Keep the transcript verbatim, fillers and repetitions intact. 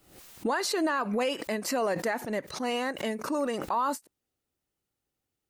One should not wait until a definite plan, including all